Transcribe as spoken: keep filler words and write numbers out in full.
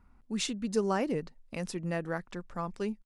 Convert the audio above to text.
"We should be delighted," answered Ned Rector promptly.